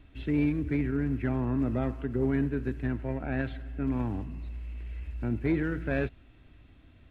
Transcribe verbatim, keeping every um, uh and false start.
seeing Peter and John about to go into the temple, asked an alms. And Peter fasted